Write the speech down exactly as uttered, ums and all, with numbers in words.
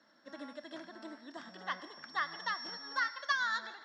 Kita gini, kita gini, kita gini, kita kita kita kita kita kita kita kita